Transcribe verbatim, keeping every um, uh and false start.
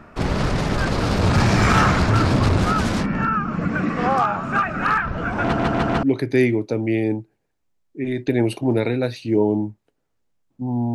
Lo que te digo, también eh, tenemos como una relación